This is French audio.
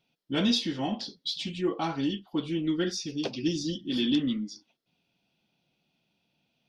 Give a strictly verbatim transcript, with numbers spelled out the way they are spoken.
L'année suivante, Studio Harry produit une nouvelle série, Grisi et les Lemmings.